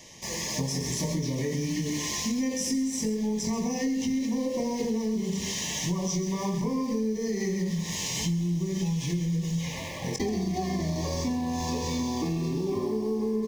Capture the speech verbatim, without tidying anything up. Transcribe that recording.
Donc c'est pour ça que j'avais dit que même si c'est mon travail qui me pardonne, moi je m'envolerai, louer mon Dieu.